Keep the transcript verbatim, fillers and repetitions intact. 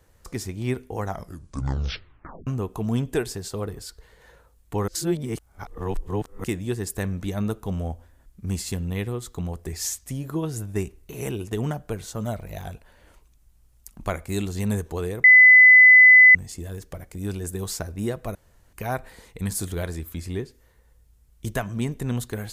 que seguir orando como intercesores por eso que Dios está enviando como misioneros, como testigos de Él, de una persona real, para que Dios los llene de poder, necesidades, para que Dios les dé osadía para en estos lugares difíciles. Y también tenemos que orar